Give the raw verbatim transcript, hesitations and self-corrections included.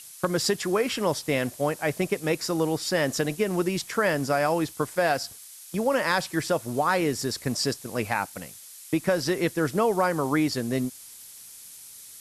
from a situational standpoint, I think it makes a little sense. And again, with these trends, I always profess, you want to ask yourself, why is this consistently happening? Because if there's no rhyme or reason, then